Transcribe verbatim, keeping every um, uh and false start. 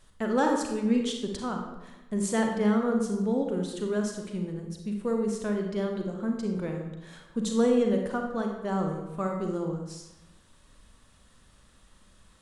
At last we reached the top and sat down on some boulders to rest a few minutes before we started down to the hunting ground, which lay in a cup-like valley far below us.